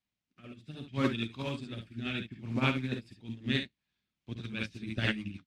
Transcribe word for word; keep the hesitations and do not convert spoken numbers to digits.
Allo stato attuale delle cose, la finale più probabile, secondo me, potrebbe essere Italia-Inghilterra.